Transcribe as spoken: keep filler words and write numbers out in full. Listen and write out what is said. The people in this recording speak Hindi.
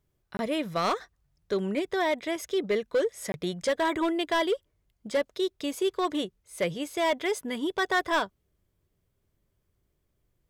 अरे वाह, तुमने तो एड्रेस की बिलकुल सटीक जगह ढूंढ निकाली, जबकि किसी को भी सही से एड्रेस नहीं पता था।